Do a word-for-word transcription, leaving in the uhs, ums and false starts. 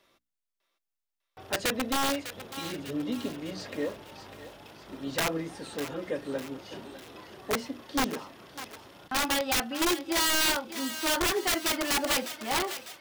अच्छा दीदी ये भिंडी के बीज के बीजावरी से शोधन के लगी ऐसे की लाभ? हाँ भैया बीज शोधन करके जो लगबै छियै